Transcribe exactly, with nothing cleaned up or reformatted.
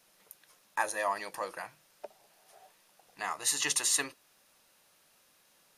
as they are in your program. Now, this is just a simple